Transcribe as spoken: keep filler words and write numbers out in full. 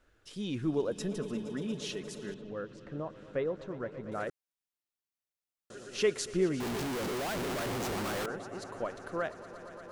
He who will attentively read Shakespeare's works cannot fail to recognize Shakespearean view of life by his admirers is quite correct.